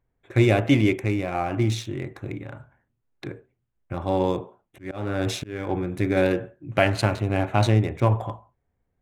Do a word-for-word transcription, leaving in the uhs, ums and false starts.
可以啊，地理也可以啊，历史也可以啊，对。然后主要呢是我们这个班上现在发生一点状况。